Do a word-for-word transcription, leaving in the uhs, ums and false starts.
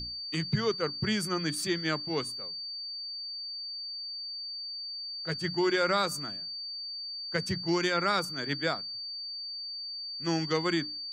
И Петр, признанный всеми апостол. Категория разная. Категория разная, ребят. Но он говорит,